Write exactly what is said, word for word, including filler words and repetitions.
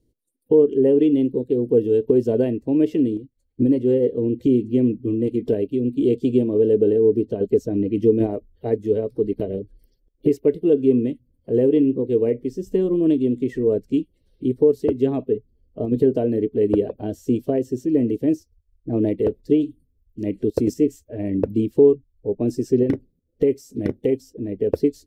और लेवरिनेंको के ऊपर जो है कोई ज़्यादा इन्फॉर्मेशन नहीं है। मैंने जो है उनकी गेम ढूंढने की ट्राई की, उनकी एक ही गेम अवेलेबल है, वो भी ताल के सामने की, जो मैं आप, आज जो है आपको दिखा रहा हूँ। इस पर्टिकुलर गेम में लेवरिनेंको के वाइट पीसेस थे और उन्होंने गेम की शुरुआत की ई फोर से, जहाँ पे मिचेल ताल ने रिप्लाई दिया सी five Sicilian defence, now night F three, night to C six and D four, open Sicilian, takes, knight takes, night F six,